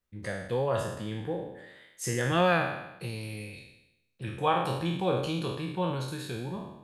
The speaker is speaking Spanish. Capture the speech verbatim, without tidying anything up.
me encantó hace tiempo. Se llamaba eh, El Cuarto Tipo, El Quinto Tipo, no estoy seguro.